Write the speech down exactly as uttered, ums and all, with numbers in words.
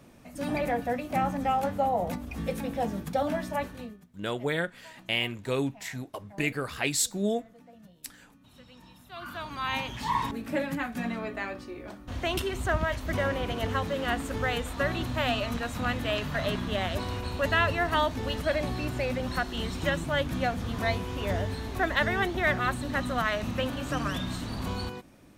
We made our thirty thousand dollars goal. It's because of donors like you. Nowhere and go to a bigger high school. So thank you so, so much. We couldn't have done it without you. Thank you so much for donating and helping us raise thirty K in just one day for A P A. Without your help, we couldn't be saving puppies just like Yoki right here. From everyone here at Austin Pets Alive, thank you so much.